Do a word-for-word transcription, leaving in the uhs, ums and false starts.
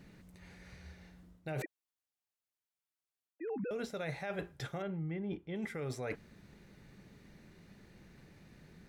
Now, if you notice that I haven't done many intros like